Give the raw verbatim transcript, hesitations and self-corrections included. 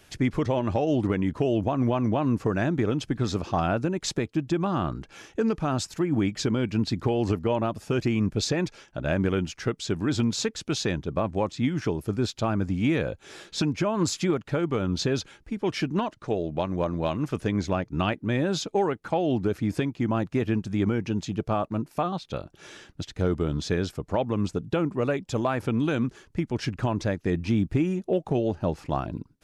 to be put on hold when you call one one one for an ambulance because of higher than expected demand. In the past three weeks, emergency calls have gone up thirteen percent and ambulance trips have risen six percent above what's usual for this time of the year. St John's Stuart Coburn says people should not call one one one for things like nightmares or a cold if you think you might get into the emergency department faster. Mister Coburn says for problems that don't relate to life and limb, people should contact their G P or call Healthline.